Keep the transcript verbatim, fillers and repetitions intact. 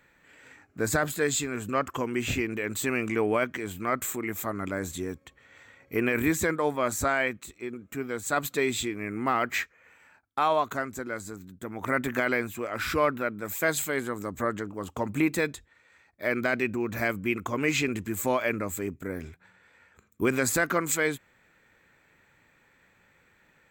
The substation is not commissioned and seemingly work is not fully finalized yet. In a recent oversight into the substation in March, our councillors at the Democratic Alliance were assured that the first phase of the project was completed and that it would have been commissioned before end of April. With the second phase,